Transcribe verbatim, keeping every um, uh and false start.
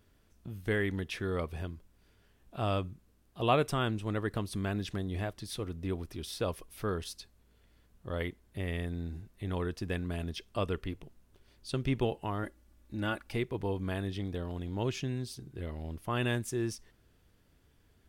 very mature of him. Uh, a lot of times whenever it comes to management, you have to sort of deal with yourself first, right? And in order to then manage other people. Some people are not capable of managing their own emotions, their own finances.